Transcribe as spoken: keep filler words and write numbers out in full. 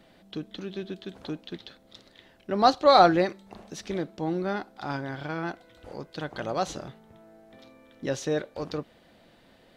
Lo más probable es que me ponga a agarrar otra calabaza y hacer otro